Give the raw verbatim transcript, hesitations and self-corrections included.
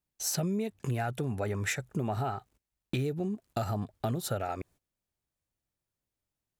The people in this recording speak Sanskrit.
सम्यक् ज्ञातुं वयं शक्नुमः एवम् अहम् अनुसरामि